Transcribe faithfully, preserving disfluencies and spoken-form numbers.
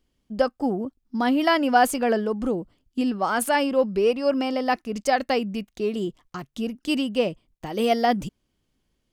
ಉದ್ದಕ್ಕೂ ಮಹಿಳಾ ನಿವಾಸಿಗಳಲ್ಲೊಬ್ರು ಇಲ್ಲ್ ವಾಸ ಇರೋ ಬೇರ್ಯೋರ್ ಮೇಲೆಲ್ಲ ಕಿರ್ಚಾಡ್ತಾ ಇದ್ದಿದ್ ಕೇಳಿ ಆ ಕಿರ್ಕಿರಿಗೆ ತಲೆಯೆಲ್ಲ ಧಿ